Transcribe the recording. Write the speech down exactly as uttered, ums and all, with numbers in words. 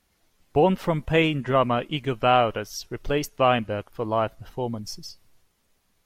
Born from Pain drummer Igor Wouters replaced Weinberg for live performances.